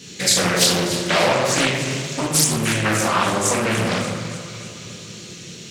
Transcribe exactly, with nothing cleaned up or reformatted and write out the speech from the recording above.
Dauerkrieg und zunehmender Verarmung von Ländern.